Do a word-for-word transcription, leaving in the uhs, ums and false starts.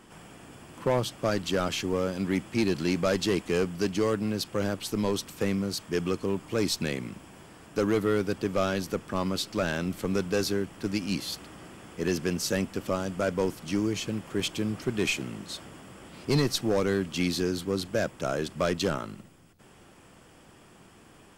Crossed by Joshua and repeatedly by Jacob, the Jordan is perhaps the most famous biblical place name, the river that divides the promised land from the desert to the east. It has been sanctified by both Jewish and Christian traditions. In its water, Jesus was baptized by John.